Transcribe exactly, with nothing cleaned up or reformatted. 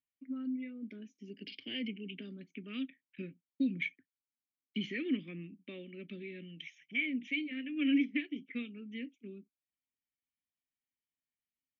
waren wir und da ist diese Katastrale, die wurde damals gebaut. Hä, komisch. Die ist selber noch am Bauen, reparieren. Und ich so, hä, in zehn Jahren immer noch nicht fertig geworden, was ist jetzt los?